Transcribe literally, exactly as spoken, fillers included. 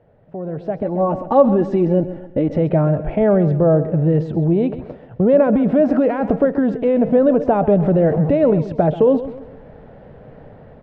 For their second loss of the season, they take on Perrysburg this week. We may not be physically at the Frickers in Findlay, but stop in for their daily specials.